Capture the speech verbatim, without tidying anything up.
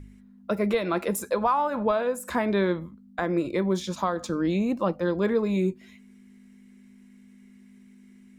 like, again, like, it's, while it was kind of, I mean, it was just hard to read, like, they're literally